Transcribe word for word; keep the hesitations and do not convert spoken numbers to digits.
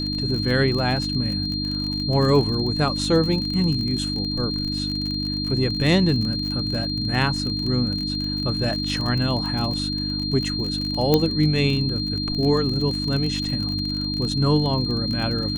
to the very last man, moreover without serving any useful purpose. For the abandonment of that mass of ruins, of that charnel house, which was all that remained of the poor little Flemish town, was no longer a matter of